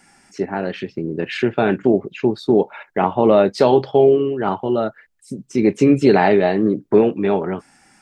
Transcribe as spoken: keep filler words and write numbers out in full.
其他的事情，你的吃饭住住宿，然后了交通，然后了这这个经济来源，你不用没有任何